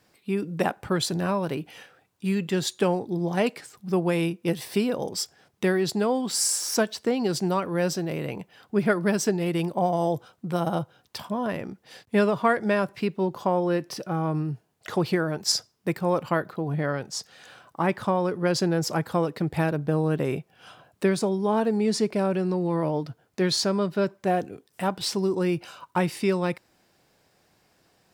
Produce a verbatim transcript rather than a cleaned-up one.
you that personality. You just don't like the way it feels. There is no such thing as not resonating. We are resonating all the time. You know, the heart math people call it um, coherence. They call it heart coherence. I call it resonance. I call it compatibility. There's a lot of music out in the world. There's some of it that absolutely I feel like